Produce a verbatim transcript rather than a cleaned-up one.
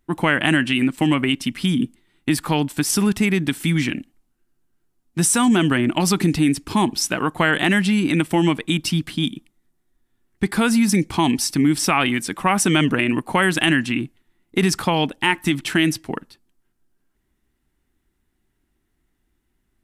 require energy in the form of A T P, is called facilitated diffusion. The cell membrane also contains pumps that require energy in the form of A T P. Because using pumps to move solutes across a membrane requires energy, it is called active transport.